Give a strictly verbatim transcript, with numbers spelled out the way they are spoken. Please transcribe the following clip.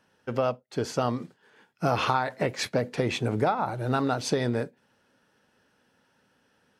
live up to some uh, high expectation of God. And I'm not saying that